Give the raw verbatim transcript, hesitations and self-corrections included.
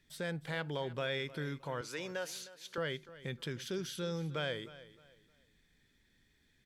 San Pablo Bay through Cardenas Strait into Suisun Bay.